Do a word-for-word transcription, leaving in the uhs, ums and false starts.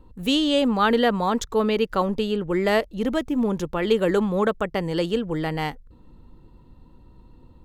V A மாநில Montgomery கவுண்டியில் உள்ள இருபத்தி மூன்று பள்ளிகளும் மூடப்பட்ட நிலையில் உள்ளன.